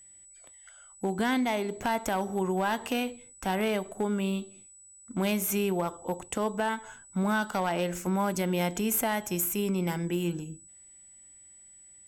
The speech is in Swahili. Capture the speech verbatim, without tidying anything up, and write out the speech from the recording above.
Uganda ilipata uhuru wake tarehe kumi mwezi wa Oktoba mwaka wa elfu moja mia tisa tisini na mbili.